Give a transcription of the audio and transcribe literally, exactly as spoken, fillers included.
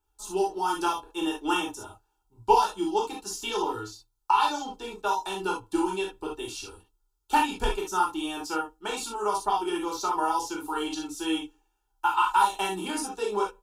won't wind up in Atlanta. But you look at the Steelers, I don't think they'll end up doing it, but they should. Kenny Pickett's not the answer. Mason Rudolph's probably going to go somewhere else in free agency. I, I, and here's the thing with